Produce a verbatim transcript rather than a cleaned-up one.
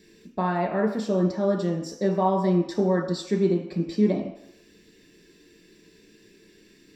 by artificial intelligence evolving toward distributed computing.